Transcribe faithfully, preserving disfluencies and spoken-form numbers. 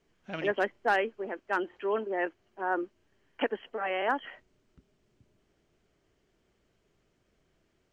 How many? And as I say, we have guns drawn, we have um, pepper spray out.